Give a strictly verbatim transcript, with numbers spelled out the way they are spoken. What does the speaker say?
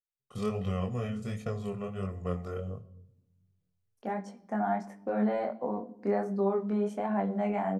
Güzel oluyor ama evdeyken zorlanıyorum ben de ya. Gerçekten artık böyle o biraz zor bir şey haline geldi.